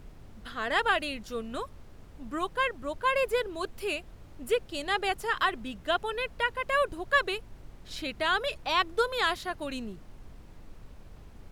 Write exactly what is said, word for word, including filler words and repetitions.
ভাড়া বাড়ির জন্য ব্রোকার ব্রোকারেজের মধ্যে যে কেনাবেচা আর বিজ্ঞাপনের টাকাটাও ঢোকাবে সেটা আমি একদমই আশা করিনি!